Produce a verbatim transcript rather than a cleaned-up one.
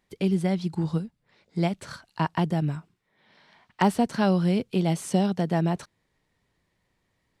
Elsa Vigoureux, lettre à Adama. Assa Traoré est la sœur d'Adama Traoré.